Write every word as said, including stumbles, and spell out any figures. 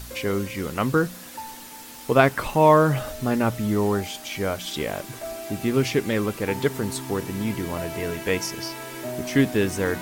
shows you a number. Well, that car might not be yours just yet. The dealership may look at a different score than you do on a daily basis. The truth is, there are